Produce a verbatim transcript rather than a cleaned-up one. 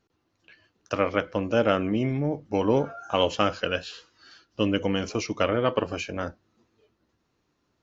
Tras responder al mismo, voló a Los Ángeles, donde comenzó su carrera profesional.